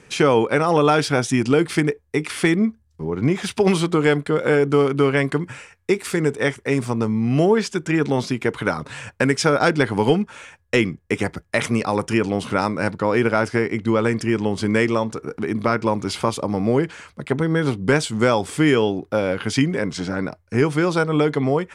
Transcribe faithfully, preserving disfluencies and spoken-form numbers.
show en alle luisteraars die het leuk vinden. Ik vind, we worden niet gesponsord door, Remke, uh, door, door Renkum. Ik vind het echt een van de mooiste triathlons die ik heb gedaan. En ik zal uitleggen waarom. Eén, ik heb echt niet alle triathlons gedaan. Dat heb ik al eerder uitgegeven. Ik doe alleen triathlons in Nederland. In het buitenland is vast allemaal mooi. Maar ik heb inmiddels best wel veel uh, gezien. En ze zijn heel veel zijn er leuk en mooi.